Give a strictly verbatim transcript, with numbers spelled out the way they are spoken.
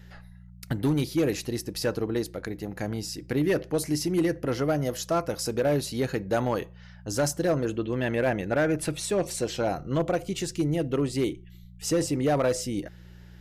Дуня Херыч, триста пятьдесят рублей с покрытием комиссии. Привет, после семи лет проживания в Штатах собираюсь ехать домой. Застрял между двумя мирами. Нравится все в США, но практически нет друзей. Вся семья в России.